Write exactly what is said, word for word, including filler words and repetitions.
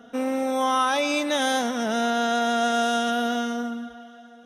عينا